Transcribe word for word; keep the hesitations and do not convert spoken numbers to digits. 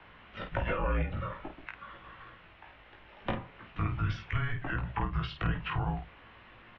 Appearing. The display input the spectral